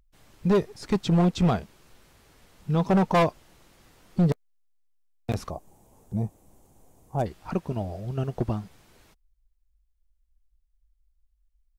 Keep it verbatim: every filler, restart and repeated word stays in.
で、スケッチもう一枚。なかなかいいんじゃないですか。ね。はい。ハルクの女の子版。